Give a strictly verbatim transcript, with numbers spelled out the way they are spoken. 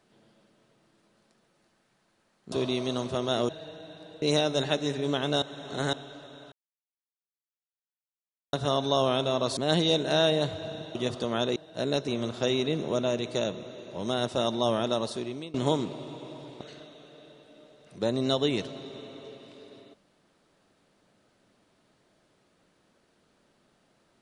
تولي منهم فما أولي. في هذا الحديث بمعنى أثر الله على رسول. ما هي الآية وجفتم عليه التي من خيل ولا ركاب وما أفاء الله على رسول منهم بني النضير.